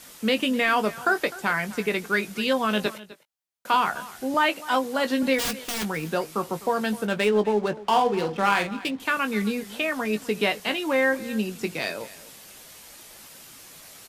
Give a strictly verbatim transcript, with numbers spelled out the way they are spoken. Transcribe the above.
making now the perfect time to get a great deal on a dependable car. Like a legendary Camry built for performance and available with all-wheel drive, you can count on your new Camry to get anywhere you need to go.